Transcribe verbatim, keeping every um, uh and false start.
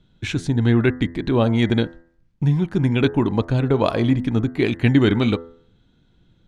സിനിമയുടെ ടിക്കറ്റ് വാങ്ങിയതിന് നിങ്ങൾക്ക് നിങ്ങളുടെ കുടുംബക്കാരുടെ വായിലിരിക്കുന്നത് കേൾക്കേണ്ടി വരുമല്ലോ.